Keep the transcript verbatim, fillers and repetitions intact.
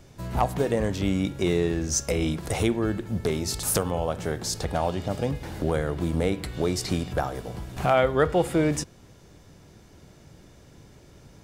Alphabet Energy is a Hayward-based thermoelectrics technology company where we make waste heat valuable. Uh, Ripple Foods